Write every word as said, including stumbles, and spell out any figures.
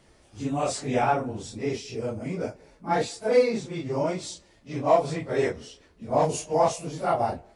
de nós criarmos neste ano ainda mais três milhões de novos empregos, de novos postos de trabalho.